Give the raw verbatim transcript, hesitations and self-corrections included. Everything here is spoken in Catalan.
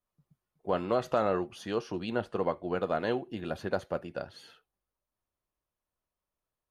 Quan no està en erupció sovint es troba cobert de neu i glaceres petites.